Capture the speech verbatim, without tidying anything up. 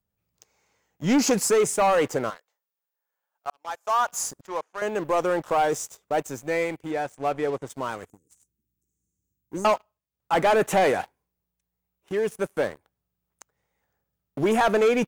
You should say sorry tonight. Uh, my thoughts to a friend and brother in Christ. Writes his name, P S Love you, with a smiley face. Now, I got to tell you, here's the thing. We have an eighty